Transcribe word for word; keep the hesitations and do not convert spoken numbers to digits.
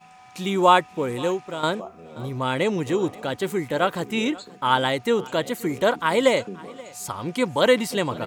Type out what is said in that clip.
इतली वाट पळयले उपरांत निमाणें म्हज्या उदकाच्या फिल्टराखातीर आलायते उदकाचें फिल्टर आयलें. सामकें बरें दिसलें म्हाका.